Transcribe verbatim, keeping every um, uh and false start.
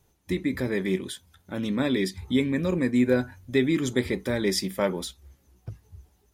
Típica de virus, animales y en menor medida de virus vegetales y fagos.